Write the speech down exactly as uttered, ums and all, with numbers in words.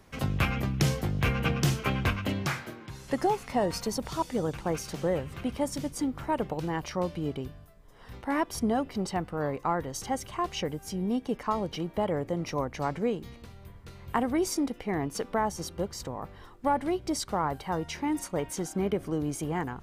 The Gulf Coast is a popular place to live because of its incredible natural beauty. Perhaps no contemporary artist has captured its unique ecology better than George Rodrigue. At a recent appearance at Brazos Bookstore, Rodrigue described how he translates his native Louisiana